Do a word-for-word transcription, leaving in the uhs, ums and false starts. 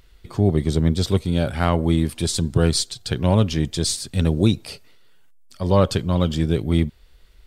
Cool, because I mean, just looking at how we've just embraced technology just in a week, a lot of technology that we